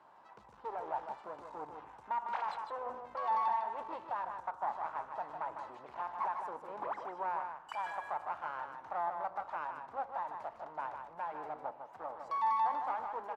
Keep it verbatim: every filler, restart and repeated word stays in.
ที่เราอยากจะชวนคุณมาปรับจูนเปลี่ยนแปลงวิธีการประกอบอาหารกันใหม่ดีไหมครับหลักสูตรนี้มีชื่อว่าการประกอบอาหารพร้อมรับประทานเพื่อการจัดจำหน่ายในระบบโฟลว์ผมสอนคุณ